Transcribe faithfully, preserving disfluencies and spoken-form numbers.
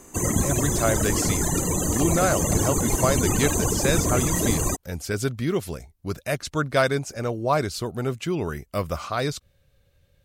Every time they see it, Blue Nile can help you find the gift that says how you feel and says it beautifully with expert guidance and a wide assortment of jewelry of the highest